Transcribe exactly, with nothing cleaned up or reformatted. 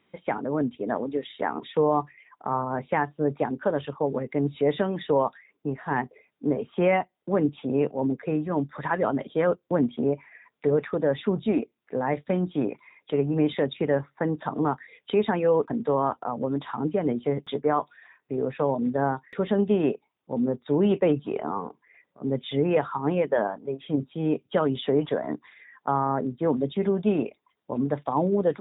想的问题呢，我就想说，呃，下次讲课的时候，我会跟学生说，你看哪些问题我们可以用普查表，哪些问题得出的数据来分析这个移民社区的分层呢？实际上有很多呃我们常见的一些指标，比如说我们的出生地、我们的族裔背景、我们的职业行业的那信息、教育水准，啊、呃，以及我们的居住地、我们的房屋的